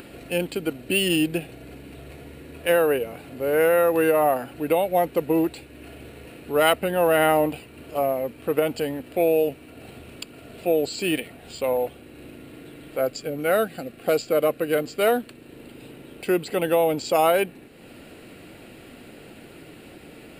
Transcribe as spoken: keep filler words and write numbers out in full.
into the bead area. There we are. We don't want the boot wrapping around, uh, preventing full, full seating. So that's in there. Kind of press that up against there. Tube's going to go inside.